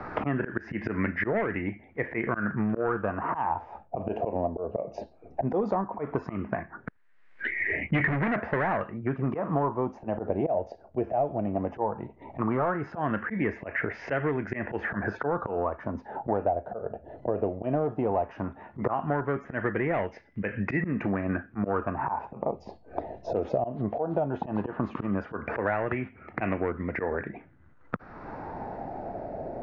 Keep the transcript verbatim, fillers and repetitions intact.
candidate receives a majority if they earn more than half of the total number of votes. And those aren't quite the same thing. You can win a plurality. You can get more votes than everybody else without winning a majority. And we already saw in the previous lecture several examples from historical elections where that occurred, where the winner of the election got more votes than everybody else, but didn't win more than half the votes. So it's important to understand the difference between this word plurality and the word majority.